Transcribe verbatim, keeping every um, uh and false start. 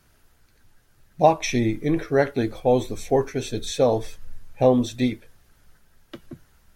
Bakshi incorrectly calls the fortress itself Helm's Deep.